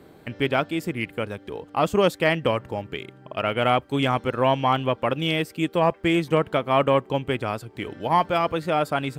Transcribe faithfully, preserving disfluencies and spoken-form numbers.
इन पे जाके इसे रीड कर सकते हो एस्ट्रोस्कैन डॉट कॉम पे। और अगर आपको यहाँ पे रॉ मानवा पढ़नी है इसकी तो आप page dot cacao dot com पे जा सकते हो, वहाँ पे आप इसे आसानी से